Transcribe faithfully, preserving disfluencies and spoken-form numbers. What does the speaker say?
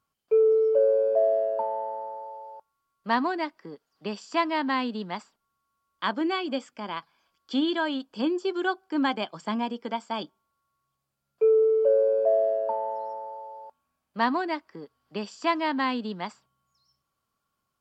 まもなく列車が参ります。危ないですから、黄色い点字ブロックまでお下がりください。まもなく列車が参ります。